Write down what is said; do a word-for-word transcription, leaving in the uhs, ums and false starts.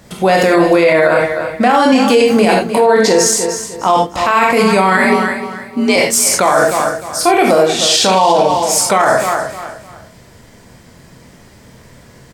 Whether wear. Melanie gave me a gorgeous alpaca yarn knit scarf, sort of a shawl scarf.